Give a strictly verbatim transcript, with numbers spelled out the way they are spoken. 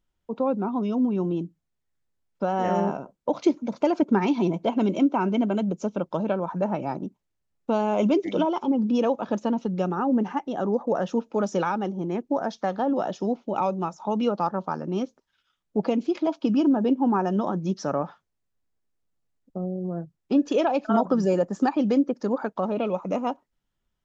وتقعد معاهم يوم ويومين. اه. فاختي اختلفت معاها، يعني احنا من امتى عندنا بنات بتسافر القاهره لوحدها يعني؟ فالبنت بتقول لها لا انا كبيره وفي اخر سنه في الجامعه ومن حقي اروح واشوف فرص العمل هناك واشتغل واشوف واقعد مع اصحابي واتعرف على ناس. وكان في خلاف كبير ما بينهم على النقط دي بصراحه. اه. انت ايه رايك في موقف صعب. زي ده؟ تسمحي لبنتك تروح القاهره لوحدها